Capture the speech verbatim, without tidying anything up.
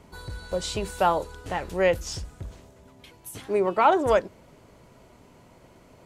but she felt that Rich, I mean, regardless of what